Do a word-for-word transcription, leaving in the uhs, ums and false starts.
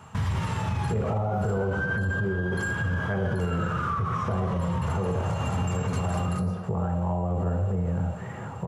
It all builds into incredibly exciting coda. The violins flying all over the uh,